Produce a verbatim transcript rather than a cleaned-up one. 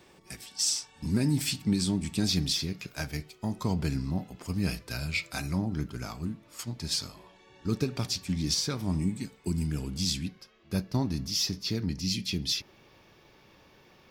à vis. Une magnifique maison du quinzième siècle avec encorbellement au premier étage à l'angle de la rue Fontessor. L'hôtel particulier Servan-Hugues au numéro dix-huit datant des dix-septième et dix-huitième siècles.